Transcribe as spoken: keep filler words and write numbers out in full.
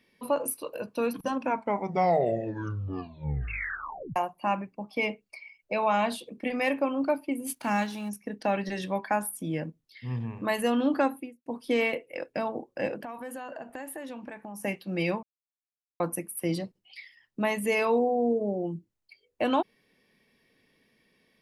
Eu tô estudando para a prova da O A B, sabe? Porque eu acho, primeiro que eu nunca fiz estágio em escritório de advocacia, Uhum. mas eu nunca fiz porque eu, eu- eu- talvez até seja um preconceito meu, pode ser que seja, mas eu eu não